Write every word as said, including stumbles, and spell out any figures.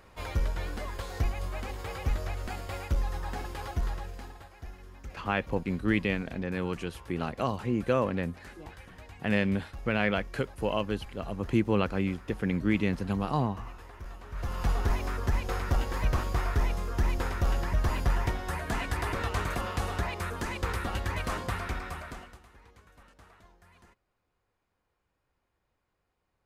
type of ingredient, and then it will just be like, oh, here you go. And then yeah. and then when I like cook for others, other people, like I use different ingredients, and I'm like, oh.